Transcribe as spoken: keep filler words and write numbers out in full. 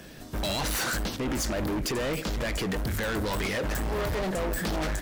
off. Maybe it's my mood today. That could very well be it. We're gonna go with more.